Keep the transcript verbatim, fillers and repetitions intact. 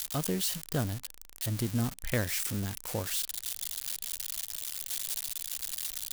Others have done it and did not perish from that course.